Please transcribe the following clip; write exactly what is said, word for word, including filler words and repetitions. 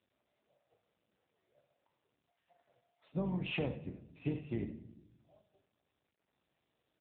С новым счастьем! Все серии!